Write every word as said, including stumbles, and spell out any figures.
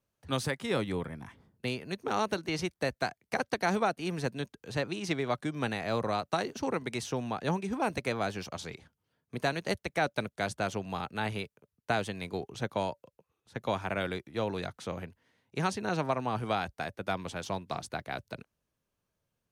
No sekin on juuri näin. Niin nyt me ajateltiin sitten, että käyttäkää hyvät ihmiset nyt se viisi kymmenen euroa tai suurempikin summa johonkin hyvän tekeväisyysasiaan. Mitä nyt ette käyttänytkään sitä summaa näihin täysin niin kuin seko, sekohäröily joulujaksoihin. Ihan sinänsä varmaan hyvä, että ette tämmöiseen sontaan sitä käyttänyt.